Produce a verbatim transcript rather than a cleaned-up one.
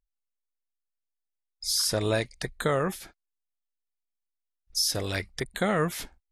Select the curve. Select the curve.